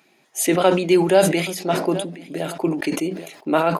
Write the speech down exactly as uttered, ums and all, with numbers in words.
Zebrabide hura berriz margotu beharko lukete, marrak